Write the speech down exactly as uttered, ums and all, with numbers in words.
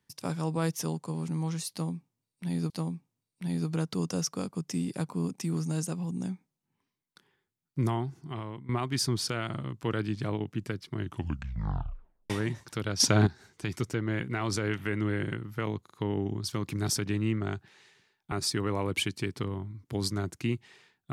alebo aj celkovo, že môžeš si to, hej, to hej, zobrať tú otázku, ako ty, ako ty uznáš za vhodné. No, mal by som sa poradiť alebo pýtať mojej kolegyne, ktorá sa tejto téme naozaj venuje veľkou, s veľkým nasadením a asi oveľa lepšie tieto poznatky.